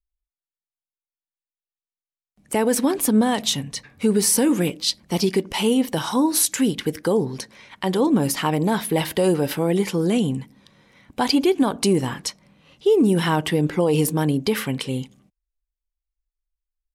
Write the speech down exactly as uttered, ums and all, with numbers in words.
There was once a merchant who was so rich that he could pave the whole street with gold and almost have enough left over for a little lane. But he did not do that. He knew how to employ his money differently.